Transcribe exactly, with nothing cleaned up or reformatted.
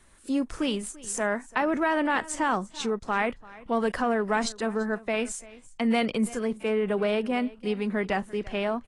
"If you please, sir, I would rather not tell," she replied, while the color rushed over her face, and then instantly faded away again, leaving her deathly pale.